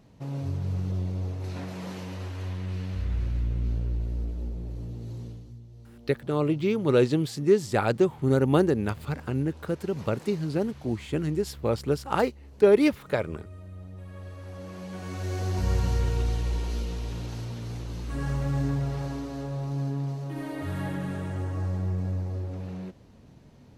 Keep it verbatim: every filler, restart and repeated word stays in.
ٹیکنالوجی ملٲزم سٕندِس زیادٕ ہۄنرمند نفر اننہٕ خٲطرٕ بھرتی ہنزن کوششن ہٕندس فٲصلس آیہ تعریف کرنہٕ۔